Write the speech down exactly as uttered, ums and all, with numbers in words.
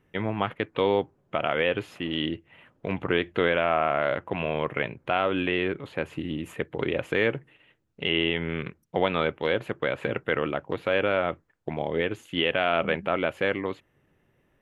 Vimos más que todo para ver si un proyecto era como rentable, o sea, si se podía hacer, em, o bueno, de poder se puede hacer, pero la cosa era como ver si era rentable hacerlo,